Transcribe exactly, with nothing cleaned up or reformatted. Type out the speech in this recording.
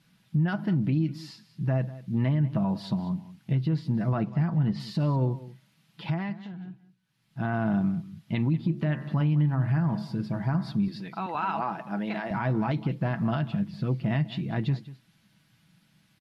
nothing beats that Nanthal song. It just, like, that one is so catchy. Um, and we keep that playing in our house as our house music. Oh, wow. A lot. I mean, I, I like it that much. It's so catchy. I just,